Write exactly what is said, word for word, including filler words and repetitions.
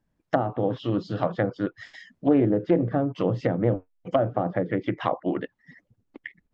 大多数是好像是为了健康着想，没有办法才会去跑步的。